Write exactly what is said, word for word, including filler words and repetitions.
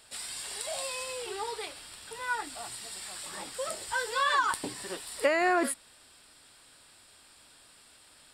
Hey. Hold it. Come on. Oh, God. Ew, it's